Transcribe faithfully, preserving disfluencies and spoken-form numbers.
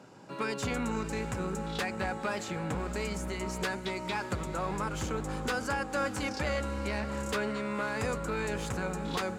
Почему ты тут? Тогда почему ты здесь? Навигатор дал маршрут, но зато теперь я понимаю кое-что. Мой